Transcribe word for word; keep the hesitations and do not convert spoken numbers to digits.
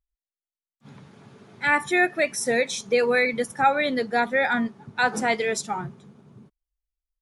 After a quick search, they were discovered in the gutter on outside the restaurant.